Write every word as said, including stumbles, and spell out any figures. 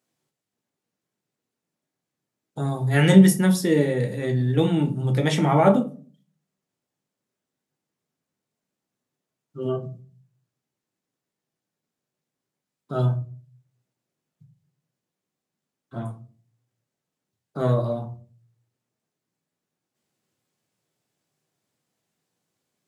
اه يعني نلبس نفس اللون متماشي مع بعضه. اه. اه. اه. اه. اه.